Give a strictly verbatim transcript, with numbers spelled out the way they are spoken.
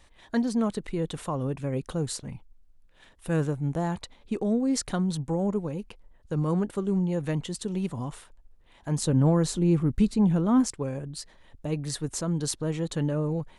and does not appear to follow it very closely. Further than that, he always comes broad awake the moment Volumnia ventures to leave off, and sonorously repeating her last words, begs with some displeasure to know